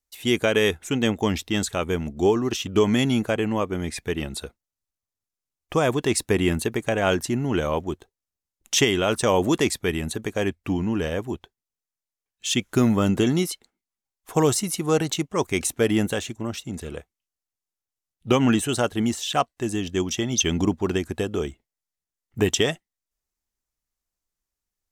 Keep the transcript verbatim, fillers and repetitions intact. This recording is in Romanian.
Fiecare suntem conștienți că avem goluri și domenii în care nu avem experiență. Tu ai avut experiențe pe care alții nu le-au avut. Ceilalți au avut experiențe pe care tu nu le-ai avut. Și când vă întâlniți, folosiți-vă reciproc experiența și cunoștințele. Domnul Iisus a trimis șaptezeci de ucenici în grupuri de câte doi. De ce?